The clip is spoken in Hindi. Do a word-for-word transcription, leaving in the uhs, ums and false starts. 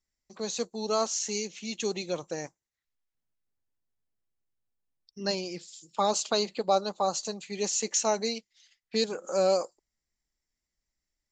वैसे पूरा सेफ ही चोरी करते हैं। नहीं, फास्ट फाइव के बाद में फास्ट एंड फ्यूरियस सिक्स आ गई। फिर